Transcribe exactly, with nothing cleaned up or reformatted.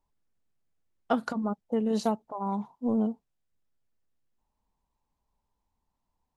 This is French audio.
Ah, comment c'est le Japon? Ouais.